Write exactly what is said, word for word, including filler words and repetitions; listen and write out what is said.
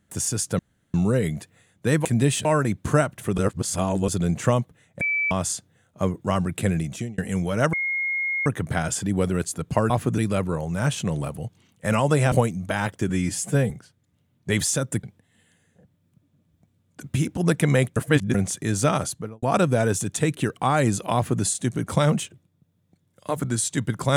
the system rigged. They've conditioned already prepped for the missile President Trump and the loss of Robert Kennedy Junior in whatever capacity, whether it's the party off of the level or national level, and all they have to point back to these things. They've set the the people that can make the difference is us, but a lot of that is to take your eyes off of the stupid clown, sh- off of this stupid clown.